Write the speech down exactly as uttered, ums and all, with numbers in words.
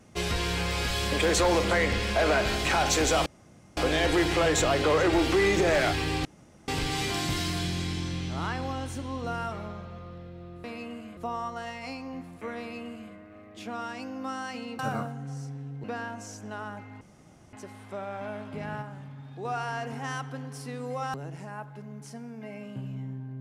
In case all the pain ever catches up, in every place I go, it will be there. I was alone, falling free, trying my best, best not to forget what happened to us, what happened to me.